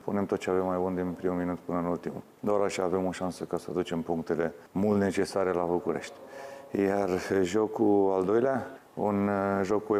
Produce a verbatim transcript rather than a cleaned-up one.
punem tot ce avem mai bun din primul minut până în ultimul. Doar așa avem o șansă ca să ducem punctele mult necesare la București. Iar jocul al doilea, un joc cu